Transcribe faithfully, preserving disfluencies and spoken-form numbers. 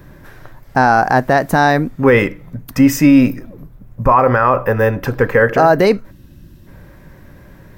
uh, at that time. Wait, D C bought him out and then took their character? Uh, they